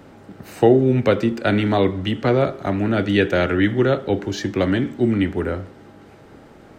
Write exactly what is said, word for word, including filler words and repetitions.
Fou un petit animal bípede amb una dieta herbívora o possiblement omnívora.